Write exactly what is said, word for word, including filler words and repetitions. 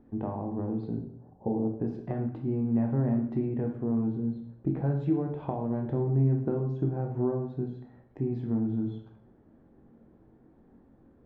and all roses, or if this emptying never emptied of roses, because you are tolerant only of those who have roses, these roses.